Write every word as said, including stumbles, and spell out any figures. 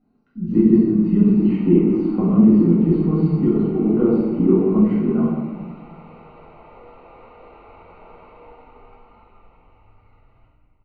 Sie distanzierte sich stets vom Antisemitismus ihres Bruders Georg von Schöner.